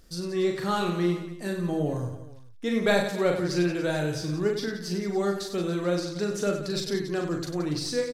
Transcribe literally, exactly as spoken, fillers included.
in the economy, and more. Getting back to Representative Addison Richards, he works for the residents of District Number twenty-six